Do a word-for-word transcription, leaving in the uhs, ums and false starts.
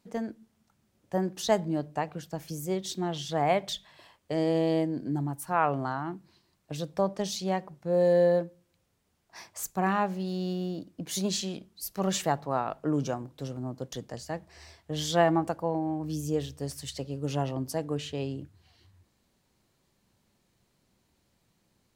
Ten, ten przedmiot, tak, już ta fizyczna rzecz yy, namacalna, że to też jakby sprawi i przyniesie sporo światła ludziom, którzy będą to czytać, tak? Że mam taką wizję, że to jest coś takiego żarzącego się i